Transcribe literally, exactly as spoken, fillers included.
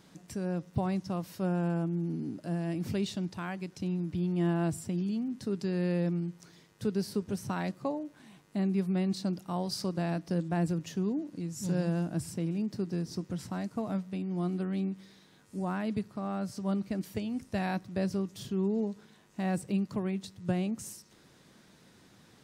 The point of um, uh, inflation targeting being a ceiling to the um, to the super cycle, and you've mentioned also that uh, Basel two is mm-hmm. uh, a ceiling to the super cycle. I've been wondering why, because one can think that Basel two has encouraged banks